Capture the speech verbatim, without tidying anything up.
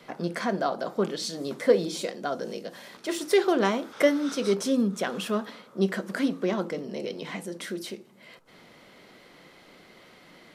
你看到的或者是你特意选到的那个，就是最后来跟这个Jean讲说，你可不可以不要跟那个女孩子出去。